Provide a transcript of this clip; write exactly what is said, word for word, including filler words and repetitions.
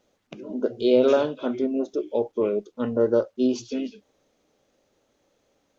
The airline continues to operate under the Eastern